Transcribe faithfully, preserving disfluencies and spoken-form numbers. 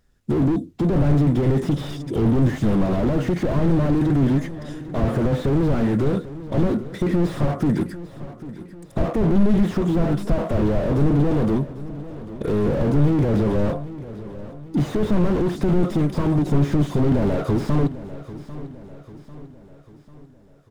Ve bu, bu da bence genetik olduğunu düşünüyorum hala. Çünkü aynı mahallede büyüdük. Arkadaşlarımız aynıydı. Ama hepimiz farklıydık. Hatta bununla ilgili çok güzel bir kitap var ya. Adını bulamadım. Ee, adı neydi acaba? İstiyorsan ben o kitabı atayım. Tam bu konuştuğumuz konuyla alakalı. Sana